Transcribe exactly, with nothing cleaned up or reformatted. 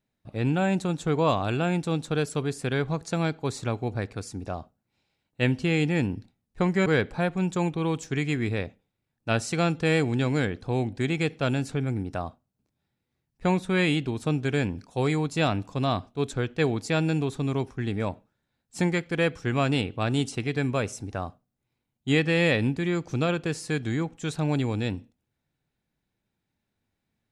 N라인 전철과 R라인 전철의 서비스를 확장할 것이라고 밝혔습니다. 엠티에이는 평균을 팔 분 정도로 줄이기 위해 낮 시간대의 운영을 더욱 느리겠다는 설명입니다. 평소에 이 노선들은 거의 오지 않거나 또 절대 오지 않는 노선으로 불리며 승객들의 불만이 많이 제기된 바 있습니다. 이에 대해 앤드류 구나르데스 뉴욕주 상원의원은